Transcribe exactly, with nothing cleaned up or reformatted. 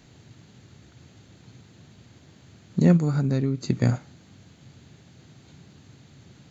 я благодарю тебя